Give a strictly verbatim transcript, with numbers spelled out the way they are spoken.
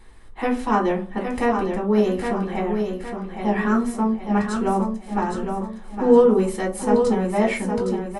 Her father had her kept it away from her, away from her, her handsome, much-loved father, who always had such an aversion to it,